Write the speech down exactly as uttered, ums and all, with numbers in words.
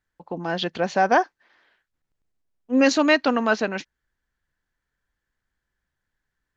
poco más retrasada, me someto nomás a nuestro